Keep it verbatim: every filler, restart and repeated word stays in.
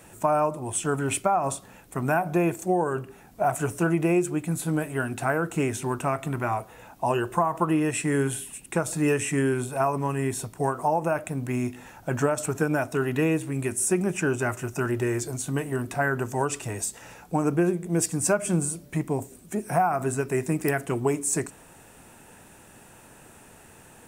filed will serve your spouse. From that day forward, after thirty days, we can submit your entire case. So we're talking about all your property issues, custody issues, alimony support, all that can be addressed within that thirty days. We can get signatures after thirty days and submit your entire divorce case. One of the big misconceptions people have is that they think they have to wait six